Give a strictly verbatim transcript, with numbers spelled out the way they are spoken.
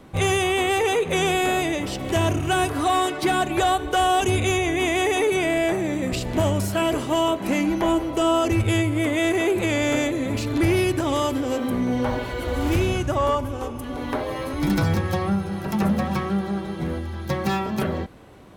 عشق در رگ‌ها جریان داری، عشق با سرها پیمان داری، عشق میدانم میدانم